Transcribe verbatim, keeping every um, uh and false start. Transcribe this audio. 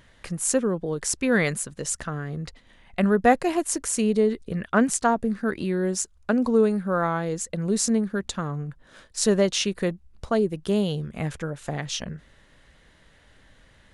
considerable experience of this kind, and Rebecca had succeeded in unstopping her ears, ungluing her eyes, and loosening her tongue, so that she could play the game after a fashion.